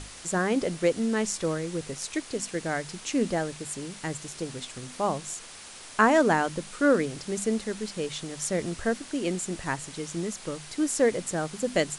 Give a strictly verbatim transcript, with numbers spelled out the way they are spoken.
designed and written my story with the strictest regard to true delicacy, as distinguished from false, I allowed the prurient misinterpretation of certain perfectly innocent passages in this book to assert itself as offensive